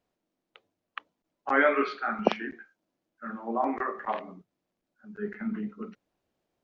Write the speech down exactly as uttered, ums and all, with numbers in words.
I understand sheep. They're no longer a problem, and they can be good.